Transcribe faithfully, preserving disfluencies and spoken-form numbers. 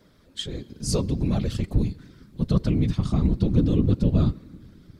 שזו דוגמה לחיקוי. אותו תלמיד חכם, אותו גדול בתורה,